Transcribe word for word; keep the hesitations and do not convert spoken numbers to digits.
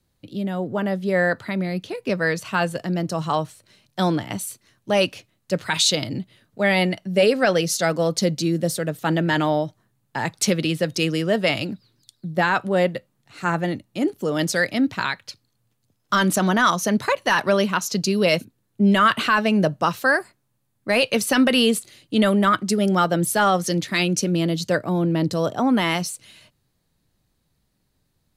you know, one of your primary caregivers has a mental health illness like depression, wherein they really struggle to do the sort of fundamental activities of daily living, that would have an influence or impact on someone else. And part of that really has to do with not having the buffer, right? If somebody's, you know, not doing well themselves and trying to manage their own mental illness,